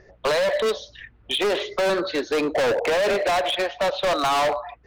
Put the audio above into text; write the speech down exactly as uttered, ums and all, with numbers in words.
completos, gestantes em qualquer idade gestacional